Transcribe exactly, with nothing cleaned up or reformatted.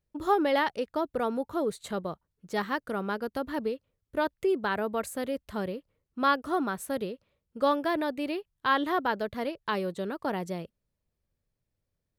କୁମ୍ଭମେଳା ଏକ ପ୍ରମୁଖ ଉତ୍ସବ ଯାହା କ୍ରମାଗତ ଭାବେ ପ୍ରତି ବାର ବର୍ଷରେ ଥରେ ମାଘ ମାସରେ ଗଙ୍ଗା ନଦୀରେ ଆହ୍ଲାବାଦଠାରେ ଆୟୋଜନ କରାଯାଏ ।